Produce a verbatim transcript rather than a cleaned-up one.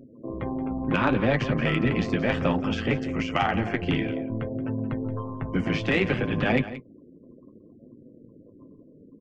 Na de werkzaamheden is de weg dan geschikt voor zwaarder verkeer. We verstevigen de dijk